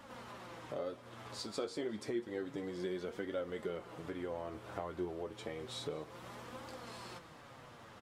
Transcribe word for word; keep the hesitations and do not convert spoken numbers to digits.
Uh, since I seem to be taping everything these days, I figured I'd make a video on how I do a water change. So